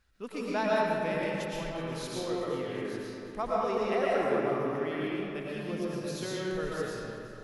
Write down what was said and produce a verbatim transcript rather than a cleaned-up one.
Looking back from the vantage point of a score of years, probably everyone would agree that he was an absurd person.